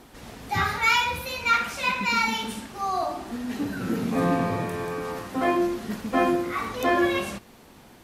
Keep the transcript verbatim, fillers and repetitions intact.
Zahrajem si na křepeličku. A ty budeš